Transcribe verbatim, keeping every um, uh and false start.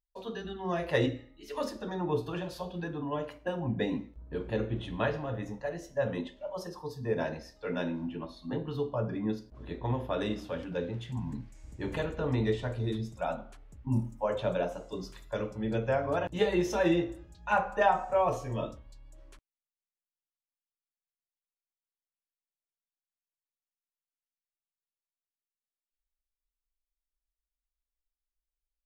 solta o dedo no like aí. E se você também não gostou, já solta o dedo no like também. Eu quero pedir mais uma vez encarecidamente para vocês considerarem se tornarem um de nossos membros ou padrinhos, porque como eu falei, isso ajuda a gente muito. Eu quero também deixar aqui registrado um forte abraço a todos que ficaram comigo até agora. E é isso aí, até a próxima!